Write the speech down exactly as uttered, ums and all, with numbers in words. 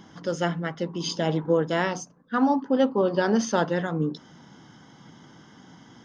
و زحمت بیشتری برده است، همان پول گلدان ساده را میگیرد.